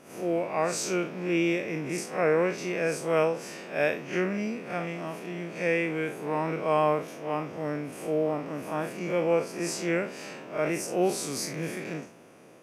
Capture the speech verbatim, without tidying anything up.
or are certainly in his priority as well. Uh, Germany coming off the U K with around about one point four, one point five gigawatts this year, but it's also significant